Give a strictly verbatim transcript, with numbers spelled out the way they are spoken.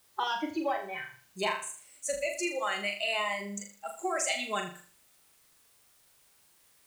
Uh, fifty-one now. Yes. So fifty-one, and of course anyone